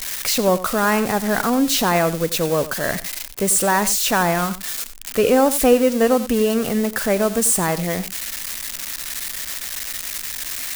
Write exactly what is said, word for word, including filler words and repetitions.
actual crying of her own child which awoke her, this last child, the ill-fated little being in the cradle beside her.